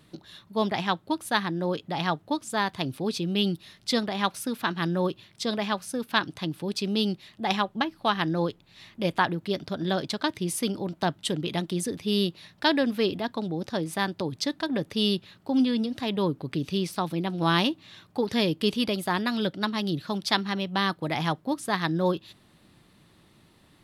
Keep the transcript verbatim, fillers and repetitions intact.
gồm Đại học Quốc gia Hà Nội, Đại học Quốc gia Thành phố Hồ Chí Minh, Trường Đại học Sư phạm Hà Nội, Trường Đại học Sư phạm Thành phố Hồ Chí Minh, Đại học Bách khoa Hà Nội. Để tạo điều kiện thuận lợi cho các thí sinh ôn tập chuẩn bị đăng ký dự thi, các đơn vị đã công bố thời gian tổ chức các đợt thi cũng như những thay đổi của kỳ thi so với năm ngoái. Cụ thể, kỳ thi đánh giá năng lực năm hai nghìn không trăm hai mươi ba của Đại học Quốc gia Hà Nội